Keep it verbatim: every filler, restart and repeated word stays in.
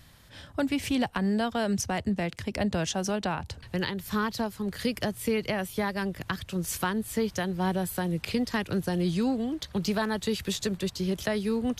Und wie viele andere im Zweiten Weltkrieg ein deutscher Soldat. Wenn ein Vater vom Krieg erzählt, er ist Jahrgang achtundzwanzig, dann war das seine Kindheit und seine Jugend. Und die war natürlich bestimmt durch die Hitlerjugend.